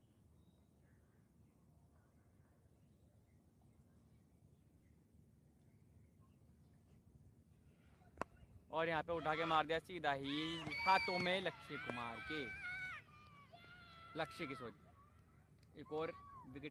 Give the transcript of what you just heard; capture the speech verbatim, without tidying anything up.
और यहाँ पे उठा के मार दिया सीधा ही हाथों में लक्ष्य कुमार के। लक्ष्य की सोच, एक और विकेट